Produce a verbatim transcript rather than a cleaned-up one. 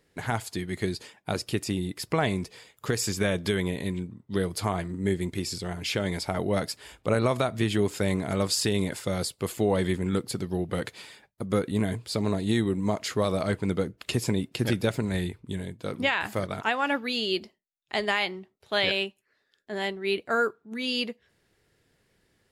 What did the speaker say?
have to, because as Kitty explained, Chris is there doing it in real time, moving pieces around, showing us how it works. But I love that visual thing. I love seeing it first before I've even looked at the rule book. But, you know, someone like you would much rather open the book. Kitty, Kitty yeah. definitely, you know, yeah. prefer that. I want to read and then play yeah. and then read, or read